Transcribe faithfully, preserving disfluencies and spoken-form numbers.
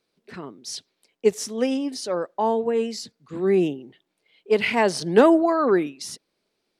comes. Its leaves are always green. It has no worries